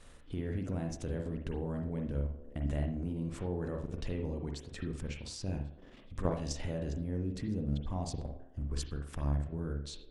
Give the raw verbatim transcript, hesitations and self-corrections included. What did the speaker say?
Here he glanced at every door and window, and then, leaning forward over the table at which the two officials sat, he brought his head as nearly to them as possible and whispered five words.